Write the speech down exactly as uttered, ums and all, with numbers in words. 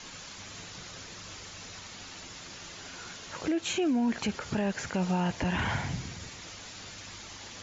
включи мультик про экскаватор.